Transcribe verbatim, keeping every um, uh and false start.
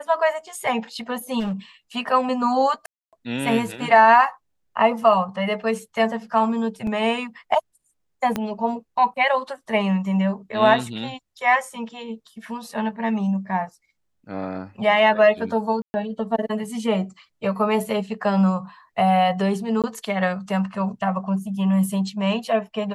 mesma coisa de sempre. Tipo assim, fica um minuto sem Uhum. respirar, aí volta. Aí depois tenta ficar um minuto e meio. É mesmo, como qualquer outro treino, entendeu? Eu acho Uhum. que, que é assim que, que funciona pra mim, no caso. Ah, E aí, agora que eu entendi. tô voltando, eu tô fazendo desse jeito. Eu comecei ficando é, dois minutos, que era o tempo que eu tava conseguindo recentemente, aí eu fiquei